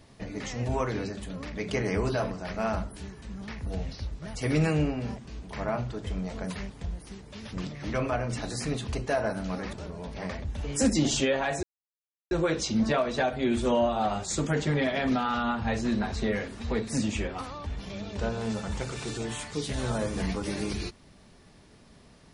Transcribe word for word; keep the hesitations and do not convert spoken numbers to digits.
이게 중국어를 요새 좀 몇 개를 외우다 보다가 뭐 재밌는 거랑 또 좀 약간 이런 말은 자주 쓰면 좋겠다라는 거를 좀 예. 自己学还是会请教一下，譬如说呃 Super Junior M 啊，还是哪些人会自己学吗？ 일단은 안타깝게도 슈퍼주니어 M 멤버들이